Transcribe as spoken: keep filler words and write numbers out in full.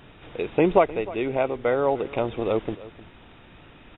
It seems like they do have a barrel that comes with open.